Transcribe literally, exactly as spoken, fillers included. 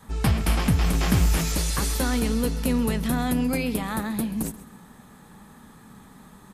I saw you looking with hungry eyes.